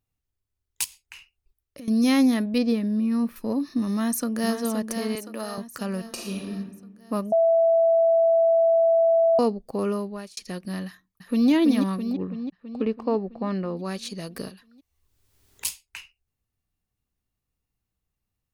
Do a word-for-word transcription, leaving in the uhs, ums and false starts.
Ennyaanya bbiri emmyufu mu maaso gaazo wateereddwawo kkaloti waggulu obukoola obwa kiragala. Ku nnyaanya waggulu kuliko obukondo obwa kiragala.